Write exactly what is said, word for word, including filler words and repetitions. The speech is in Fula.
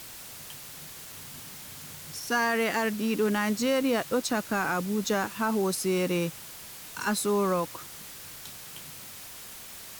Sare ardiido Nigeria ɗo chaka Abuja ha hosere Aso Rock.